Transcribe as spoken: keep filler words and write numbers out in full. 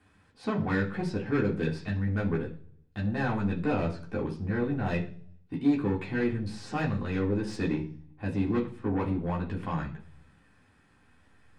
Somewhere Chris had heard of this and remembered it, and now in the dusk that was nearly night, the eagle carried him silently over the city as he looked for what he wanted to find.